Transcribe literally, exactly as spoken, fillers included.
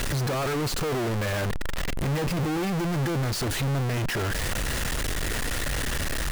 His daughter was totally mad, and yet he believed in the goodness of human nature.